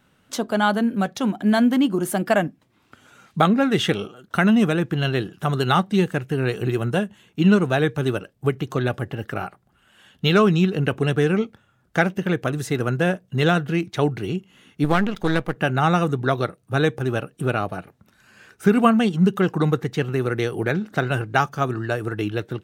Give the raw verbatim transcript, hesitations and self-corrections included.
சொக்கநாதன் மற்றும் நந்தினி குருசங்கரன். பங்களாதேஷில் கணனி வலைப்பின்னலில் தமது நாத்திய கருத்துக்களை எழுதி வந்த இன்னொரு வலைப்பதிவர் வெட்டிக் கொல்லப்பட்டிருக்கிறார். நிலோய் நீல் என்ற புனைப்பெயரில் கருத்துக்களை பதிவு செய்து வந்த நிலாத்ரி சௌத்ரி இவ்வாண்டில் கொல்லப்பட்ட நாலாவது பிளாகர் வலைப்பதிவர் இவர் ஆவார். சிறுபான்மை இந்துக்கள் குடும்பத்தைச் சேர்ந்த இவருடைய உடல் தலைநகர் டாக்காவில் உள்ள இவருடைய இல்லத்தில்